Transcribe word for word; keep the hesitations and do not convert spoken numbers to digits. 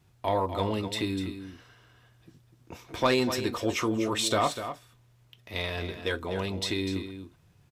are going to play into the culture war stuff, and they're going to